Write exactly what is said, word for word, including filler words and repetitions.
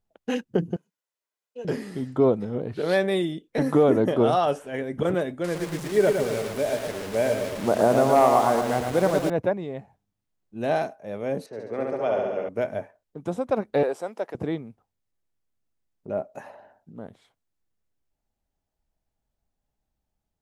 الجونة ماشي. تمانية. الجونة الجونة. اه أصل الجونة الجونة دي جزيرة في الغردقة، خلي بالك. ما انا ما بعتبرها مدينة تانية. لا يا باشا، الجونة تبع الغردقة. انت سانتا آه، سانتا كاترين. لا ماشي.